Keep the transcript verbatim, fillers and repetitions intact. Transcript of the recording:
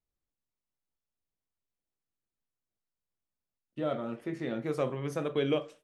Chiaro, sì, sì, anche io stavo proprio pensando a quello.